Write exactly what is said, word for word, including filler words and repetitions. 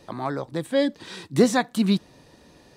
lors des fêtes, des activités